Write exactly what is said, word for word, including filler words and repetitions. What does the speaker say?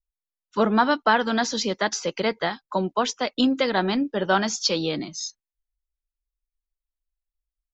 Formava part d'una societat secreta composta íntegrament per dones xeienes.